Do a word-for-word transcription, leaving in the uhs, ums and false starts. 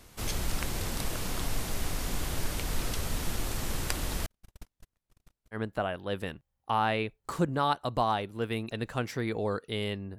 Environment that I live in. I could not abide living in the country or in